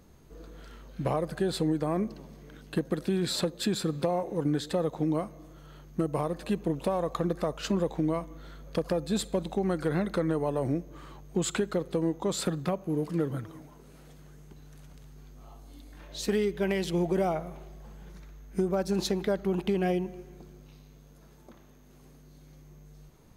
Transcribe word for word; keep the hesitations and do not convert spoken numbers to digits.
भारत के संविधान के प्रति सच्ची श्रद्धा और निष्ठा रखूँगा। मैं भारत की प्रभुता और अखंडता अक्षुण्ण रखूँगा तथा जिस पद को मैं ग्रहण करने वाला हूँ उसके कर्तव्यों को श्रद्धापूर्वक निर्वहन करूँगा। श्री गणेश घोगरा, विभाजन संख्या उनतीस।